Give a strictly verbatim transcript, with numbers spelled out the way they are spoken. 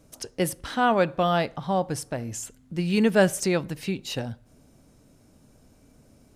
is powered by Harbour Space, the University of the Future.